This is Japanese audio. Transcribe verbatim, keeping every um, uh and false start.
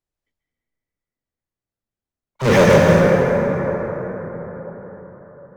はいはいはいはい。